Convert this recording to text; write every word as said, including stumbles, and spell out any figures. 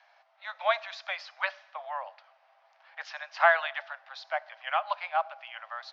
You're going through space with the world. It's an entirely different perspective. You're not looking up at the universe.